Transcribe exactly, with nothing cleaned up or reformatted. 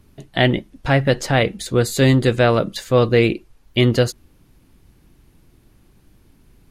and paper tapes were soon developed for the industry.